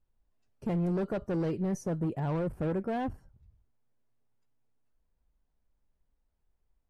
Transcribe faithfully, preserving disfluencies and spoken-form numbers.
Can you look up the lateness of the hour photograph?